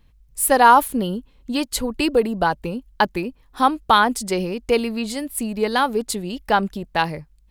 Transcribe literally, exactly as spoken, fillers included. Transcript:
ਸਰਾਫ਼ ਨੇ ਯੇ ਛੋਟੀ ਬੜੀ ਬਾਤੇਂ ਅਤੇ ਹਮ ਪਾਂਚ ਜਿਹੇ ਟੈਲੀਵਿਜ਼ਨ ਸੀਰੀਅਲਾਂ ਵਿੱਚ ਵੀ ਕੰਮ ਕੀਤਾ ਹੈ।